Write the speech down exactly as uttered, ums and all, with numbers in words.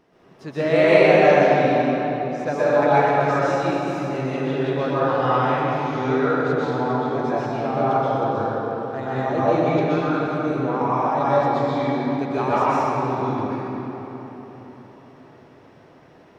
Today, as we settle back in our seats and into our time to hear and respond to God's word, I invite you to turn with me your Bibles to the Gospel of Luke.